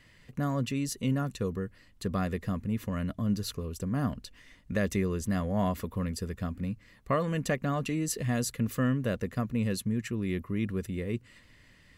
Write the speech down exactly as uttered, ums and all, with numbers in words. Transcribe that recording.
Technologies in October to buy the company for an undisclosed amount. That deal is now off, according to the company. Parliament Technologies has confirmed that the company has mutually agreed with E A